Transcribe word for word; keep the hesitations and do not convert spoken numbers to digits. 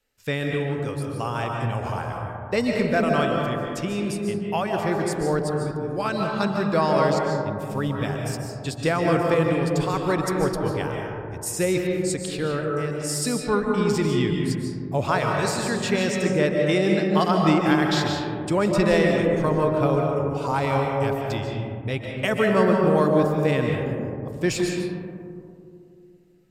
FanDuel goes live in Ohio. Then you can bet on all your favorite teams in all your favorite sports with one hundred dollars in free bets. Just download FanDuel's top-rated sportsbook app. It's safe, secure, and super easy to use. Ohio, this is your chance to get in on the action. Join today with promo code Ohio F D. Make every moment more with FanDuel. Official